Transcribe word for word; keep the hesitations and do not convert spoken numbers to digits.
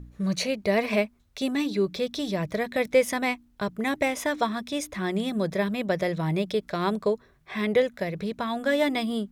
मुझे डर है कि मैं यू.के. की यात्रा करते समय अपना पैसा वहाँ की स्थानीय मुद्रा में बदलवाने के काम को हैंडल कर भी पाऊँगा या नहीं।